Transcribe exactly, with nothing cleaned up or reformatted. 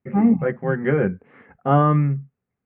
Okay. Like we're good. Um,